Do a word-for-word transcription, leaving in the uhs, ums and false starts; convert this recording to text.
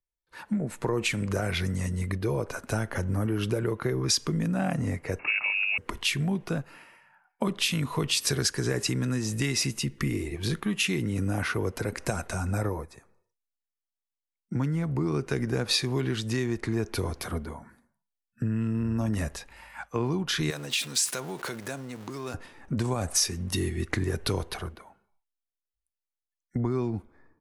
Ну, впрочем, даже не анекдот, а так одно лишь далекое воспоминание, которое почему-то очень хочется рассказать именно здесь и теперь, в заключении нашего трактата о народе. Мне было тогда всего лишь девять лет от роду. Но нет, лучше я начну с того, когда мне было двадцать девять лет от роду. Был